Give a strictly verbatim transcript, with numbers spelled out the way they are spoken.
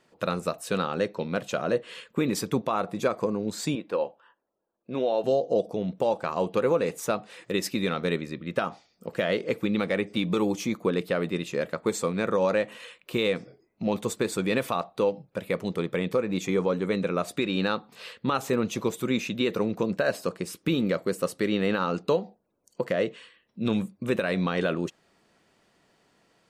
transazionale, commerciale, quindi se tu parti già con un sito nuovo o con poca autorevolezza rischi di non avere visibilità, ok? E quindi magari ti bruci quelle chiavi di ricerca. Questo è un errore che molto spesso viene fatto perché appunto l'imprenditore dice io voglio vendere l'aspirina, ma se non ci costruisci dietro un contesto che spinga questa aspirina in alto, ok, non vedrai mai la luce.